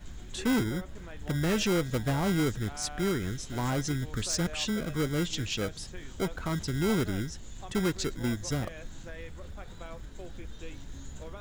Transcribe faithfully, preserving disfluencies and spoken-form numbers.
Two, the measure of the value of an experience lies in the perception of relationships or continuities to which it leads up.